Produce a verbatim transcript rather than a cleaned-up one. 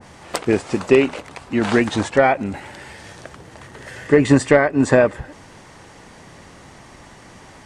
is to date your Briggs and Stratton. Briggs and Strattons have